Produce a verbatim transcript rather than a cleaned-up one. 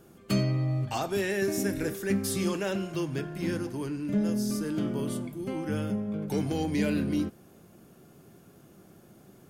A veces reflexionando me pierdo en la selva oscura, como mi almita